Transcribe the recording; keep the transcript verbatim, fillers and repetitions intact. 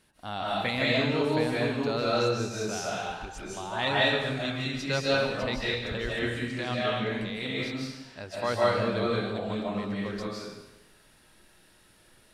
Uh, FanDuel, FanDuel does this, uh, this live M V P stuff that will take the player futures down during games. As far as I know, they're the only one that makes